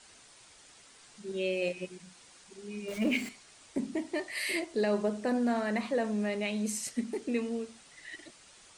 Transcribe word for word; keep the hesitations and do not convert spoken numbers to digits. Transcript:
ياه. ياه. لو بطلنا نحلم نعيش نموت.